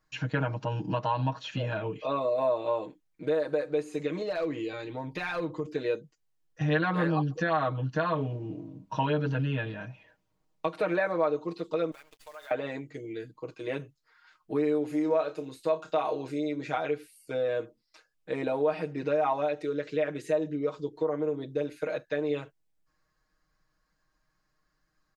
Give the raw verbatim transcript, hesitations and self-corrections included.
مش فاكرها، ما طم- ما تعمقتش فيها قوي. اه اه اه ب... ب... بس جميله قوي يعني، ممتعه قوي كره اليد. هي لعبة يعني ممتعة ممتعة وقوية بدنيا يعني. اكتر لعبه بعد كره القدم بحب اتفرج عليها يمكن كره اليد. و- وفي وقت مستقطع، وفي مش عارف آه، آه، لو واحد بيضيع وقت يقول لك لعب سلبي وياخد الكرة منهم يديها للفرقة التانية.